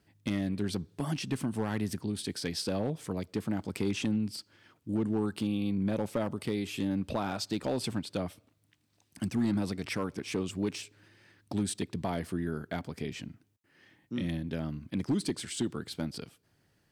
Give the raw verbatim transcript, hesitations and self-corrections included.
And there's a bunch of different varieties of glue sticks they sell for like different applications, woodworking, metal fabrication, plastic, all this different stuff. And three M has like a chart that shows which glue stick to buy for your application. Mm. And um, and the glue sticks are super expensive.